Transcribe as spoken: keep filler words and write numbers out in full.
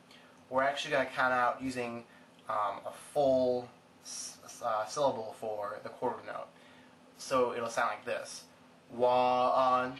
we're actually going to count out using um, a full uh, syllable for the quarter note. So it'll sound like this. One,